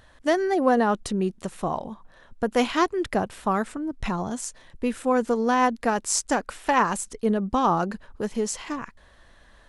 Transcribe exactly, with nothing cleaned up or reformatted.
Then they went out to meet the foe, but they hadn't got far from the palace before the lad got stuck fast in a bog with his hack.